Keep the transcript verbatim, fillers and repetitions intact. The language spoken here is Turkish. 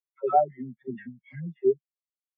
kadar büyük bir şey ki